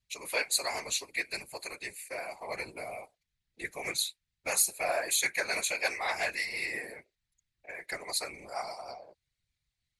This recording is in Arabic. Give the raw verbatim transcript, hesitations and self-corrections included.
شوفي بصراحة مشهور جدا الفترة دي في حوار الاي كوميرس. بس فالشركة اللي أنا شغال معاها دي آه، كانوا مثلا